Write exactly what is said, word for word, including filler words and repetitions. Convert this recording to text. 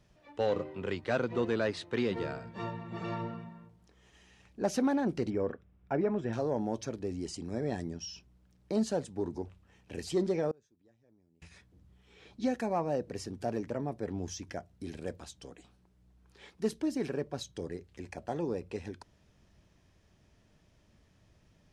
Por Ricardo de la Espriella. La semana anterior habíamos dejado a Mozart, de diecinueve años, en Salzburgo, recién llegado de su viaje a Múnich, y acababa de presentar el drama per musica Il Re Pastore. Después del Re Pastore, el catálogo de Köchel